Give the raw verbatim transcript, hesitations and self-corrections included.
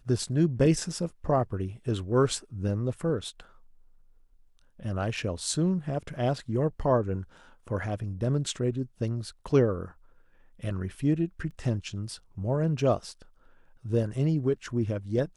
This new basis of property is worse than the first, and I shall soon have to ask your pardon for having demonstrated things clearer, and refuted pretensions more unjust than any which we have yet